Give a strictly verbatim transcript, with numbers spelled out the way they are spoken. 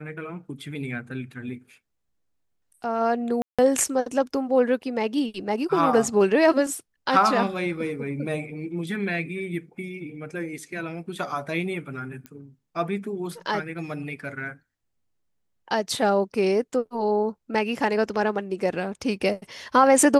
खाने के अलावा कुछ भी नहीं आता लिटरली। नूडल्स मतलब तुम बोल रहे हो कि मैगी मैगी को नूडल्स हाँ बोल रहे हो या बस? हाँ हाँ, अच्छा। वही वही वही मैगी, मुझे मैगी yippी मतलब इसके अलावा कुछ आता ही नहीं है बनाने, तो अभी तो वो सब अ- खाने का मन नहीं कर रहा है। अच्छा ओके, तो मैगी खाने का तुम्हारा मन नहीं कर रहा, ठीक है। हाँ वैसे तो